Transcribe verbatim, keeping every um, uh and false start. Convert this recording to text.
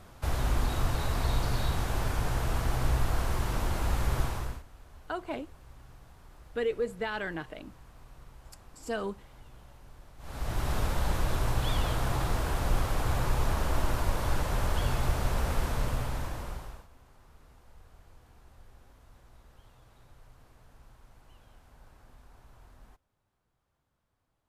Okay, but it was that or nothing. So